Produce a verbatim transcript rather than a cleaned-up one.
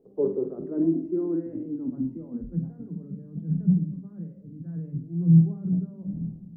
Tra tradizione e innovazione. Quest'anno quello che ho cercato di fare è di dare uno sguardo